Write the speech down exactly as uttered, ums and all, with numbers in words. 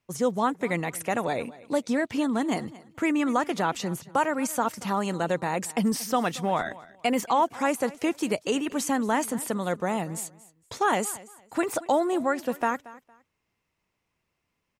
you'll want for your next getaway, like European linen, premium luggage options, buttery soft Italian leather bags, and so much more. And is all priced at fifty to eighty percent less than similar brands. Plus, Quince only works with fact...